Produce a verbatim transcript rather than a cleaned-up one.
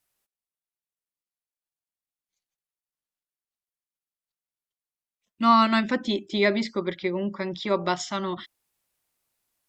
No, no, infatti ti capisco perché comunque anch'io a Bassano